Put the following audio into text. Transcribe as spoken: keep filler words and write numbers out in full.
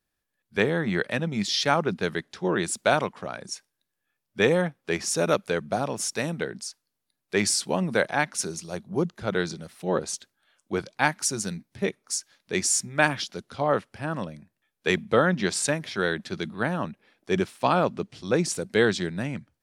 There your enemies shouted their victorious battle cries. There they set up their battle standards. They swung their axes like woodcutters in a forest. With axes and picks they smashed the carved paneling. They burned your sanctuary to the ground. They defiled the place that bears your name.